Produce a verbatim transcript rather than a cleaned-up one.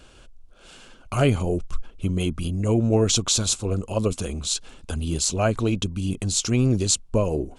I hope he may be no more successful in other things than he is likely to be in stringing this bow.